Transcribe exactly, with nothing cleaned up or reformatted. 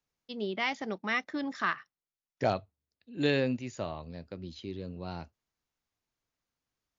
ที่นี้ได้สนุกมากขึ้นค่ะกับเรื่องที่สองเนี่ยก็มีชื่อเรื่องว่า